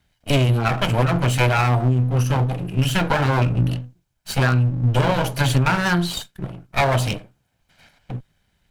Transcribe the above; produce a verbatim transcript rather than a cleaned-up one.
Y nada, pues bueno, pues era un curso, no sé cuándo, sean dos, tres semanas, algo así.